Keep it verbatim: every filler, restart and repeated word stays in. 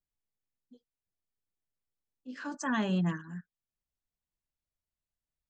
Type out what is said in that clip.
พี่เข้าใจนะ